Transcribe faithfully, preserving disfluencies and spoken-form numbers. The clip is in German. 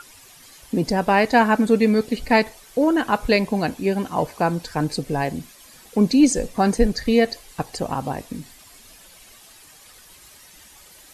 Mitarbeiter haben so die Möglichkeit, ohne Ablenkung an ihren Aufgaben dran zu bleiben und diese konzentriert abzuarbeiten.